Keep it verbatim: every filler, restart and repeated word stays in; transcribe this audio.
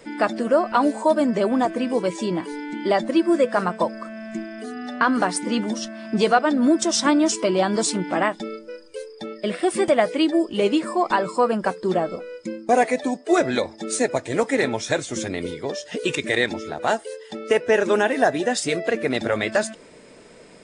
capturó a un joven de una tribu vecina, la tribu de Kamakok. Ambas tribus llevaban muchos años peleando sin parar. El jefe de la tribu le dijo al joven capturado: para que tu pueblo sepa que no queremos ser sus enemigos y que queremos la paz, te perdonaré la vida siempre que me prometas